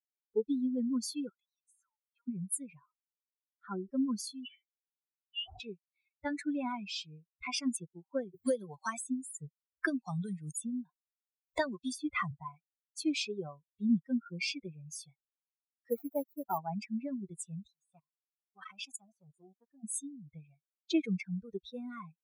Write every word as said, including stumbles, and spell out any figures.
不必因为莫须有的因素庸人自扰。好一个莫须有！至当初恋爱时，他尚且不会为了我花心思，更遑论如今了。但我必须坦白，确实有比你更合适的人选。可是，在确保完成任务的前提下，我还是想选择一个更心仪的人。这种程度的偏爱，